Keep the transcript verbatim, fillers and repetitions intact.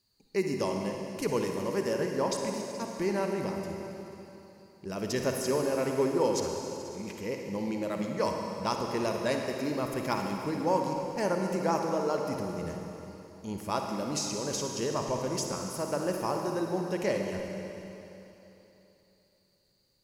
e di donne che volevano vedere gli ospiti appena arrivati. La vegetazione era rigogliosa, il che non mi meravigliò, dato che l'ardente clima africano in quei luoghi era mitigato dall'altitudine. Infatti la missione sorgeva a poca distanza dalle falde del Monte Kenya.